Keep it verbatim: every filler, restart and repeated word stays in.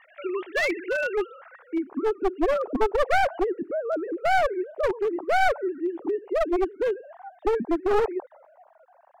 Especialistas,